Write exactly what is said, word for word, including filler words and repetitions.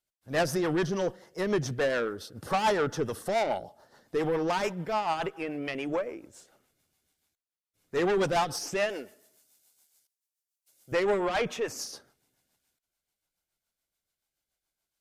And as the original image bearers, prior to the fall, they were like God in many ways. They were without sin. They were righteous.